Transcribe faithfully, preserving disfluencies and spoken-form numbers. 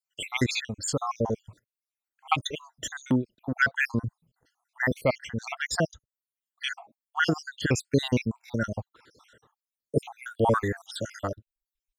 So I'm going to weapon manufacturing concept, rather than just being, you know, warriors, uh,